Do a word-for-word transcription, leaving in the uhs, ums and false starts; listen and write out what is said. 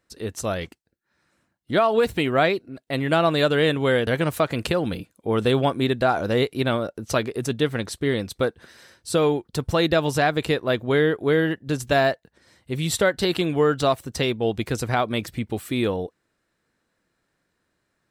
It's like, you're all with me, right? And you're not on the other end where they're going to fucking kill me or they want me to die or they, you know, it's like, it's a different experience. But so to play devil's advocate, like where, where does that, if you start taking words off the table because of how it makes people feel,